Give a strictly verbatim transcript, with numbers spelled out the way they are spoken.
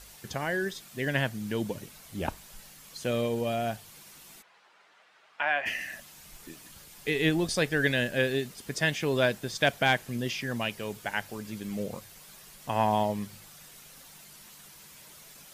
retires, they're going to have nobody. Yeah. So, uh, I, it, it looks like they're going to, uh, it's potential that the step back from this year might go backwards even more. Um,